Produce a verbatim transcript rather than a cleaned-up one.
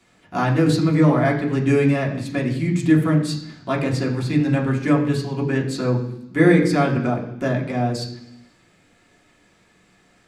I know some of y'all are actively doing that, and it's made a huge difference. Like I said, we're seeing the numbers jump just a little bit, so very excited about that, guys.